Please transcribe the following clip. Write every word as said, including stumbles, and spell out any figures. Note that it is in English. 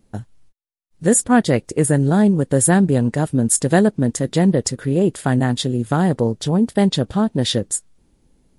This project is in line with the Zambian government's development agenda to create financially viable joint venture partnerships